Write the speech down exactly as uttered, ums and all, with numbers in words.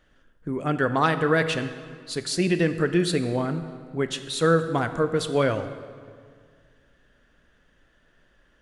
who under my direction succeeded in producing one which served my purpose well.